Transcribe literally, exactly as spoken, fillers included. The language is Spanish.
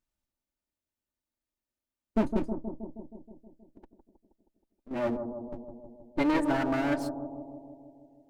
No, tienes nada más